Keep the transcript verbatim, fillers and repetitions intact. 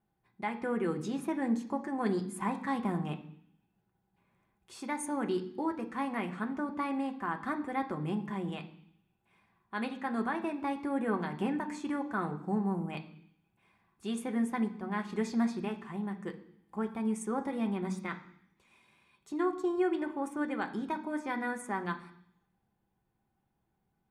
大統領 ジーセブン 帰国後に再会談へ。岸田総理、大手海外半導体メーカー幹部らと面会へ。アメリカのバイデン大統領が原爆資料館を訪問へ。ジーセブン サミットが広島市で開幕。こういったニュースを取り上げました。昨日金曜日の放送では飯田浩司アナウンサーが